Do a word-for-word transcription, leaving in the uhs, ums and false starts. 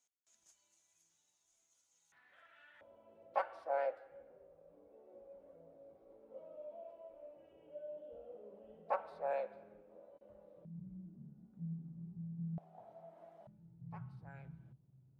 Backside. Backside. Backside.